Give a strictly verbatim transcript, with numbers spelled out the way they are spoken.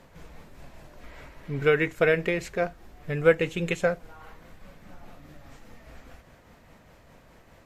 Embroidered front है इसका handwork touching के साथ।